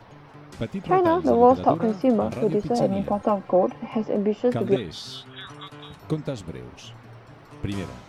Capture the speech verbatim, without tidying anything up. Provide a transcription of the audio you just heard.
China, the world's top consumer, who is an importer of gold, has ambitions to be... Quantes breus. Primera.